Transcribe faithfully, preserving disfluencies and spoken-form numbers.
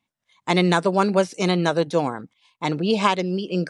and another one was in another dorm. And we had a meet and